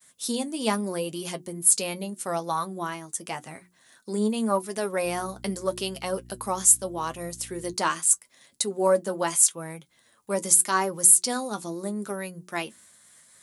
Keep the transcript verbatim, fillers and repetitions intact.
He and the young lady had been standing for a long while together, leaning over the rail and looking out across the water through the dusk toward the westward, where the sky was still of a lingering bright.